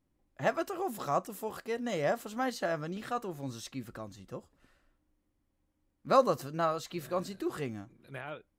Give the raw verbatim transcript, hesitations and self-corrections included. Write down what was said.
Hebben we het erover gehad de vorige keer? Nee, hè? Volgens mij hebben we niet gehad over onze skivakantie, toch? Wel dat we naar skivakantie toe gingen. Uh, nou,